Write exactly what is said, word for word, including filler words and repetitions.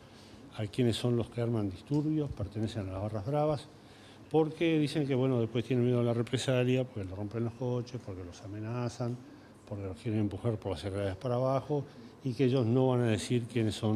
a quiénes son los que arman disturbios, pertenecen a las barras bravas, porque dicen que bueno, después tienen miedo a la represalia, porque le rompen los coches, porque los amenazan, porque los quieren empujar por las escaleras para abajo y que ellos no van a decir quiénes son